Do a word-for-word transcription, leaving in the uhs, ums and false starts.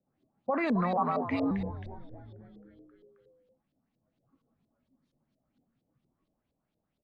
What do you know about him?